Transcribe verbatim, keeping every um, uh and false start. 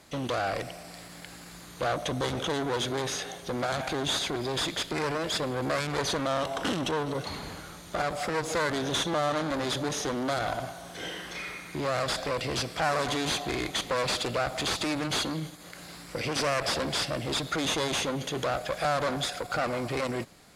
and died. Doctor Binkley was with the Micahs through this experience and remained with them until the, about four thirty this morning, and is with them now. He asked that his apologies be expressed to Doctor Stevenson for his absence and his appreciation to Doctor Adams for coming to introduce